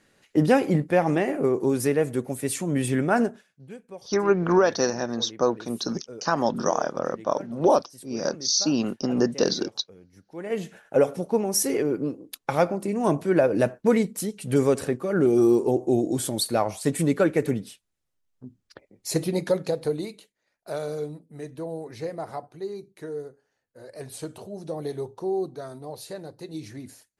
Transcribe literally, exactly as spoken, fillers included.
Eh bien, il permet euh, aux élèves de confession musulmane de porter... He regretted having spoken to the camel driver about what he had seen in the desert. Du collège. Alors, pour commencer, euh, racontez-nous un peu la, la politique de votre école euh, au, au, au sens large. C'est une école catholique. C'est une école catholique, euh, mais dont j'aime à rappeler qu'elle euh, se trouve dans les locaux d'un ancien Athénée juif.